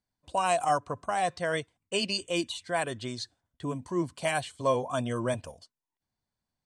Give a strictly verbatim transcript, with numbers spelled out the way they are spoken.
Apply our proprietary eighty-eight strategies to improve cash flow on your rentals.